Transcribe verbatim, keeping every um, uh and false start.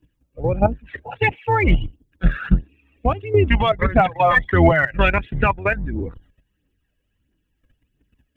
What happened? What's it free? Why do you need to work this out while I'm still wearing it? No, that's a double-ended one.